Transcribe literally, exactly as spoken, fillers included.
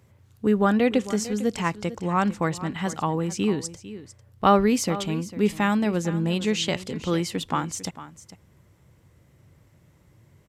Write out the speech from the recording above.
We wondered if this was the tactic law enforcement has always used. While researching, we found there was a major shift in police response to